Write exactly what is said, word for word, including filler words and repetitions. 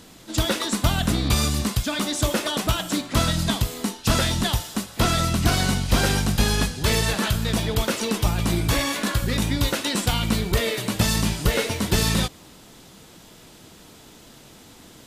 Join this party, join this soca party. Coming now, coming now, coming, coming, coming. Wave your hand if you want to party. If you in this army, wave, wave, wave.